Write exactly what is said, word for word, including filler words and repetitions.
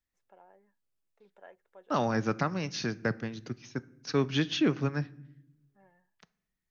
praia. Tem praia que tu pode Não, acampar. exatamente. Depende do que ser seu objetivo, né? É.